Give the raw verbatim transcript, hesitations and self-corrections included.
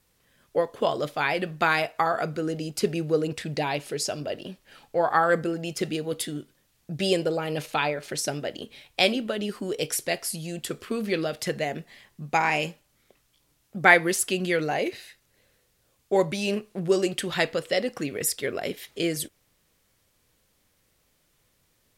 or qualified by our ability to be willing to die for somebody, or our ability to be able to be in the line of fire for somebody. Anybody who expects you to prove your love to them by, by risking your life or being willing to hypothetically risk your life is